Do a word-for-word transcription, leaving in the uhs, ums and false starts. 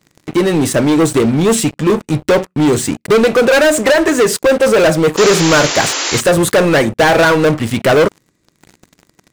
tienen mis amigos de Music Club y Top Music, donde encontrarás grandes descuentos de las mejores marcas. ¿Estás buscando una guitarra, un amplificador?